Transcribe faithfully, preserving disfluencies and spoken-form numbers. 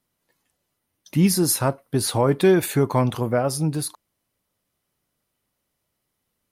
Dieses hat bis heute für kontroversen Diskurs